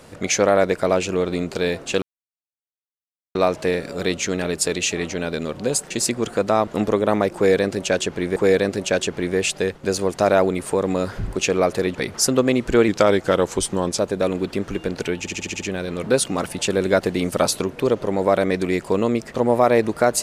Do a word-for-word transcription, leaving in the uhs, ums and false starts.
micșorarea decalajelor dintre celelalte regiuni ale țării și regiunea de nord-est și sigur că da, un program mai coerent în ceea ce privește, coerent în ceea ce privește dezvoltarea uniformă cu celelalte regiuni. Sunt domenii prioritare care au fost nuanțate de-a lungul timpului pentru regiunea de nord-est, cum ar fi cele legate de infrastructură, promovarea mediului economic, promovarea educației